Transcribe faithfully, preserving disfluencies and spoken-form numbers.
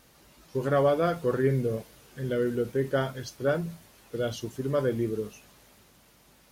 Fue grabada corriendo en la Biblioteca Strand tras su firma de libros.